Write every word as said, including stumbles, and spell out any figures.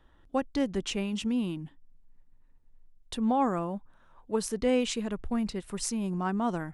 What did the change mean? Tomorrow was the day she had appointed for seeing my mother.